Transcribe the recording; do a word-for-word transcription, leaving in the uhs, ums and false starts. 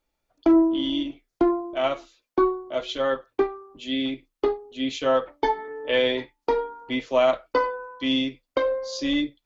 E, F, F sharp, G, G sharp, A, B flat, B, C,